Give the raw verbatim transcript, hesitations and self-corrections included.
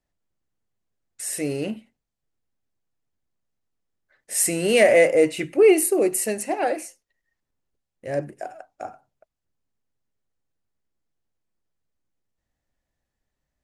Sim. Sim, é, é é tipo isso, oitocentos reais. É, ab- a- a-